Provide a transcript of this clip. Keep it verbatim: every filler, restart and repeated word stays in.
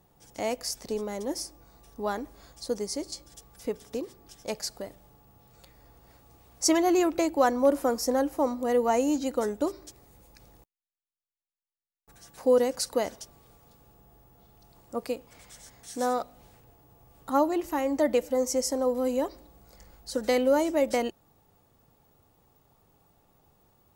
x three minus one. So, this is fifteen x square. Similarly, you take one more functional form where y is equal to four x square. Okay. Now, how we will find the differentiation over here? So, del y by del